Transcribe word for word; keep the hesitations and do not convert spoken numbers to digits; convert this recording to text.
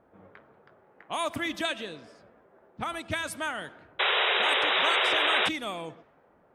All three judges, Tommy Kaczmarek, Doctor Clark San Martino,